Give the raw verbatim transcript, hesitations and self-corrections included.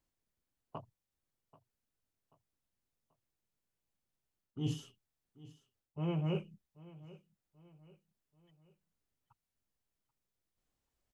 Isso. Uhum.